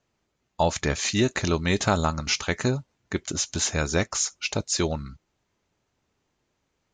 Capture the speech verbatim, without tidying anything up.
Auf der vier Kilometer langen Strecke gibt es bisher sechs Stationen.